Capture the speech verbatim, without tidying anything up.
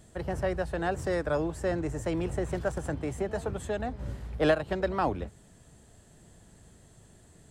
La emergencia habitacional se traduce en dieciséis mil seiscientas sesenta y siete soluciones en la región del Maule.